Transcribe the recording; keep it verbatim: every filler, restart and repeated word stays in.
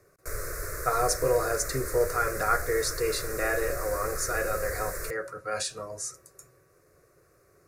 The hospital has two full-time doctors stationed at it alongside other healthcare professionals.